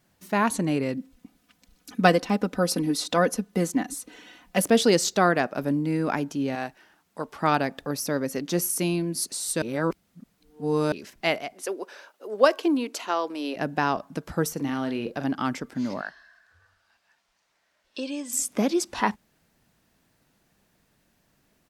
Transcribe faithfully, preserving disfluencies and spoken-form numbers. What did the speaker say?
fascinated by the type of person who starts a business, especially a startup of a new idea or product or service. It just seems so... So what can you tell me about the personality of an entrepreneur? It is, that is pep.